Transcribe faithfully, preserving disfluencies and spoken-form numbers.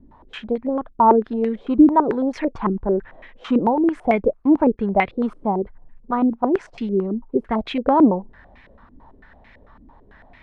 She did not argue. She did not lose her temper. She only said everything that he said. My advice to you is that you go.